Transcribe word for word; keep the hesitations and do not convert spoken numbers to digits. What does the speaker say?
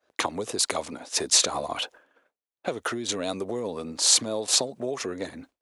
"Come with us, Governor," said Starlight. "Have a cruise around the world and smell salt water again."